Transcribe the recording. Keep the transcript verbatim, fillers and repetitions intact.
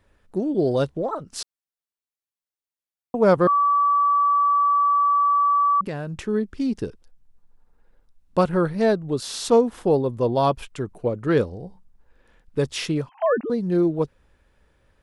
school at once. However, began to repeat it. But her head was so full of the lobster quadrille that she hardly knew what